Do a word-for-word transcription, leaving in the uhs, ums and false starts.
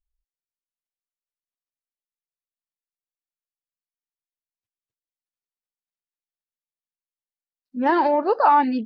Yani orada da hani